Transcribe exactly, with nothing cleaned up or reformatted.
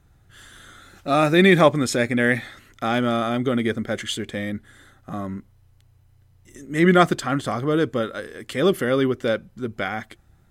Uh, they need help in the secondary. I'm uh, I'm going to get them Patrick Surtain. Um, maybe not the time to talk about it, but uh, Caleb Farley with that the back